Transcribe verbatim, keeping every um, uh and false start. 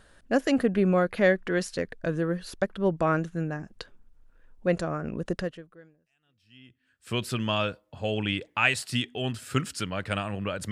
Nothing could be more characteristic of the respectable bond than that, went on with a touch of grimness. vierzehn Mal Holy, Ice-T und fünfzehn Mal, keine Ahnung, warum du als